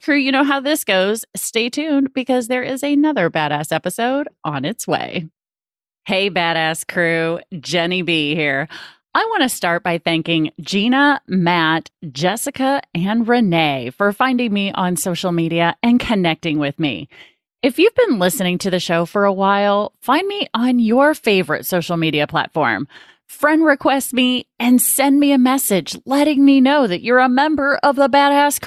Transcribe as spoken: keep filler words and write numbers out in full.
Crew, you know how this goes. Stay tuned because there is another badass episode on its way. Hey, badass crew, Jenny B here. I want to start by thanking Gina, Matt, Jessica, and Renee for finding me on social media and connecting with me. If you've been listening to the show for a while, find me on your favorite social media platform. Friend request me and send me a message letting me know that you're a member of the Badass